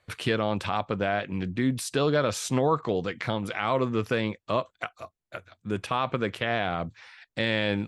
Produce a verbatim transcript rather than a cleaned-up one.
kit on top of that, and the dude's still got a snorkel that comes out of the thing up the top of the cab, and